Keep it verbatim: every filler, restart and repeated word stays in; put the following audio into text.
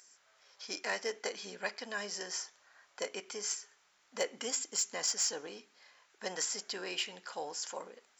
He added that he recognizes that it is that this is necessary when the situation calls for it.